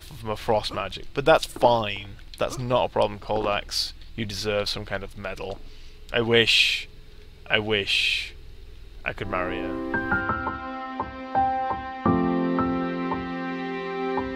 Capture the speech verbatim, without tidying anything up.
from a frost magic, but that's fine. That's not a problem, Coldax. You deserve some kind of medal. I wish, I wish I could marry her.